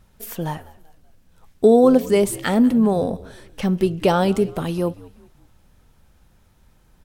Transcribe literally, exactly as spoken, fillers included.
flow. All of this and more can be guided by your